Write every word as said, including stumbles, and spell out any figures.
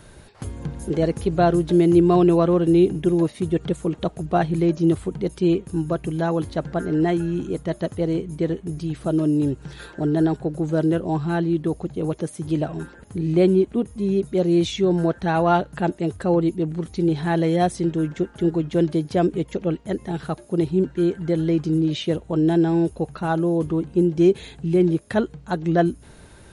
nder kibaruji men ni mawne warore ni durwo fijo tefol takku bahi leydi ne fuddete mbatu lawol capanɗe nayi e tataɓere nder difanon ni on nanan ko gouverneur on haali dow ko ƴewata sigila on leñi ɗuɗɗi ɓe région mo tawa kamɓen kawri ɓe burtini haala yasin dow joɗɗingo jonde jaam e coɗol enɗan hakkude himɓe nder leydi Niger on nanan ko kaalo dow inde leñi kal aglal